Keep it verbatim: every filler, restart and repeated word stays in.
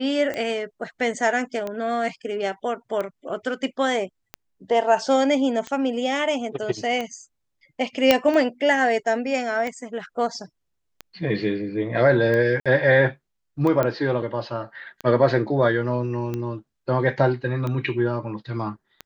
eh, pues pensaran que uno escribía por, por otro tipo de, de razones y no familiares, entonces escribía como en clave también a veces las cosas. Sí, sí, sí, sí. A ver, eh, eh, es muy parecido a lo que pasa, lo que pasa en Cuba. Yo no, no, no tengo que estar teniendo mucho cuidado con los temas